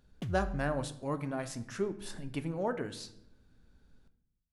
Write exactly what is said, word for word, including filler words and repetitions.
That man was organizing troops and giving orders.